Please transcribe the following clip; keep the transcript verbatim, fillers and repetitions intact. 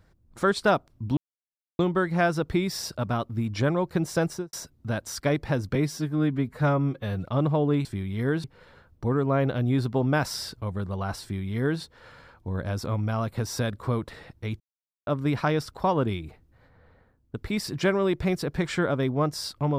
First up, Bloomberg has a piece about the general consensus that Skype has basically become an unholy few years, borderline unusable mess over the last few years, or as Om Malik has said, quote, a of the highest quality. The piece generally paints a picture of a once almost